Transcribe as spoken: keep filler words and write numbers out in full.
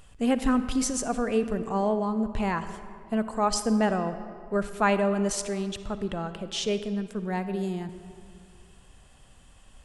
They had found pieces of her apron all along the path and across the meadow where Fido and the strange puppy dog had shaken them from Raggedy Ann.